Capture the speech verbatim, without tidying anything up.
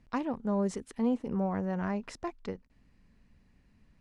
I don't know as it's anything more than I expected.